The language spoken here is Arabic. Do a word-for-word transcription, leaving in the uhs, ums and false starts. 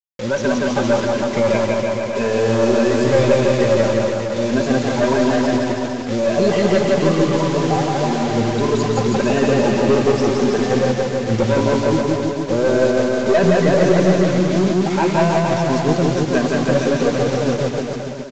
مثلا مثلا مثلا حيوانات اي حاجه بتضر البني ادم او بتضر انت فاهم قصدي؟ وقبل حاجه مش مظبوطه